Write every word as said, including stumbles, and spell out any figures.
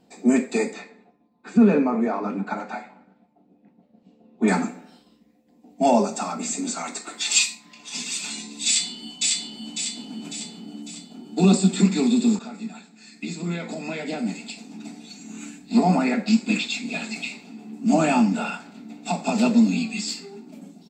Müddet. Kızıl elma rüyalarını Karatay. Uyanın. Moğol'a tabisiniz artık. Burası Türk yurdudur kardinal. Biz buraya konmaya gelmedik. Roma'ya gitmek için geldik. Noyan'da, Papa'da bunu iyi biz.